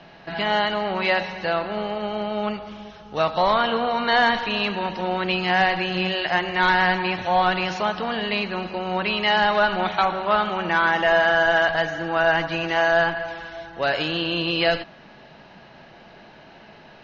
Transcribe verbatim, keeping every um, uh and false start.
كانوا يفترون وقالوا ما في بطون هذه الأنعام خالصة لذكورنا ومحرم على أزواجنا وإن يكن